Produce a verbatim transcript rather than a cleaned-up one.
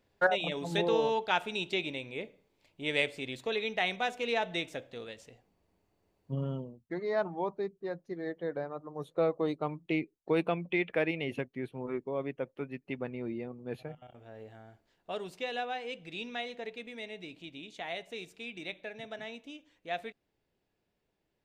नहीं है, उससे तो काफी नीचे गिनेंगे ये वेब सीरीज को, लेकिन टाइम पास के लिए आप देख सकते हो वैसे। हम्म क्योंकि यार वो तो इतनी अच्छी रेटेड है, मतलब उसका कोई कम्पटी कोई कम्पीट कर ही नहीं सकती उस मूवी को अभी तक तो, जितनी बनी हुई है उनमें से। हाँ भाई हाँ। और उसके अलावा एक ग्रीन माइल करके भी मैंने देखी थी, शायद से इसके ही डायरेक्टर ने बनाई थी या फिर